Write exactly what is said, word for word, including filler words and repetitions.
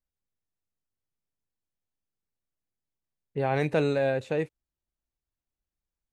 يعني انت ال- شايف